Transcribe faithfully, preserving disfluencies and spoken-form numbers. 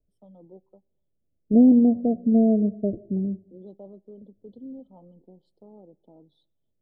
Só na boca. Não, não faço mal, não faço mal. Eu já estava pronta para dormir, realmente é esta hora, Tales.